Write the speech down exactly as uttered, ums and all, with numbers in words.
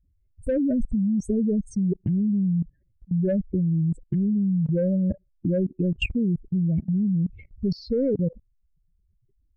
Say yes to you. Say yes to owning your feelings, owning your, your, your truth in that moment, to share it with